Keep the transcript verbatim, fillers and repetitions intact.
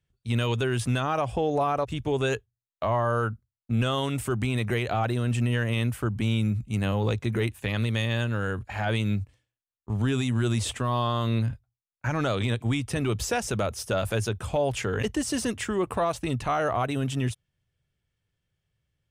You know, there's not a whole lot of people that are known for being a great audio engineer and for being, you know, like a great family man or having really, really strong, I don't know, you know, we tend to obsess about stuff as a culture. This isn't true across the entire audio engineers